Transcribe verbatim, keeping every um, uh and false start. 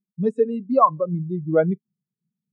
meseleyi bir anda milli güvenlik